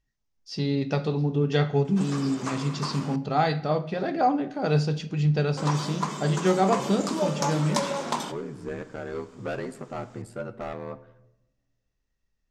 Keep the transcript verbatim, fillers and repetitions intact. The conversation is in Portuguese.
Se tá todo mundo de acordo em a gente se encontrar e tal, porque é legal, né, cara? Esse tipo de interação assim. A gente jogava tanto antigamente. Pois é, cara, eu, era isso que eu tava pensando, eu tava